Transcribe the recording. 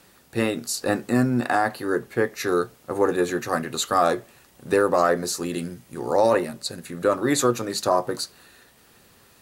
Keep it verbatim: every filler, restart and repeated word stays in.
paints an inaccurate picture of what it is you're trying to describe, thereby misleading your audience. And if you've done research on these topics,